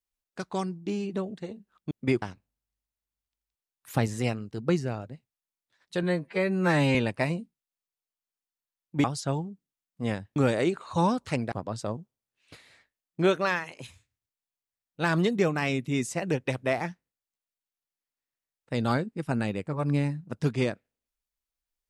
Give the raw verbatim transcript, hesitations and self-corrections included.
Các con đi đâu cũng thế, bị phải rèn từ bây giờ đấy. Cho nên cái này là cái bị báo xấu nha. Người ấy khó thành đạt báo xấu. Ngược lại, làm những điều này thì sẽ được đẹp đẽ. Thầy nói cái phần này để các con nghe và thực hiện.